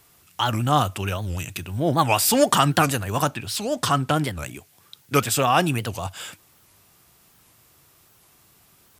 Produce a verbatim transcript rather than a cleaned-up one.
あるなと俺は思うんやけども、まあまあそう簡単じゃない、分かってるよ、そう簡単じゃないよ。だってそれはアニメとか